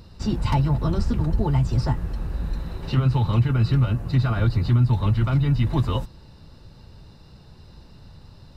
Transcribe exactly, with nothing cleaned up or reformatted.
即采用俄罗斯卢布来结算。新闻纵横追问新闻，接下来有请新闻纵横值班编辑负责。